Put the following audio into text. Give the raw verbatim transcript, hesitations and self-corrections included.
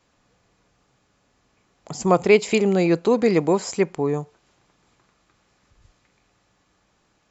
смотреть фильм на ютубе любовь вслепую